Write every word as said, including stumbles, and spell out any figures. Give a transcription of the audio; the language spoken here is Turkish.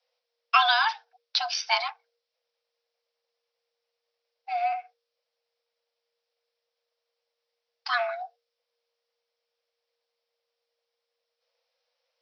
Olur. Çok isterim. Hı hı. Tamam.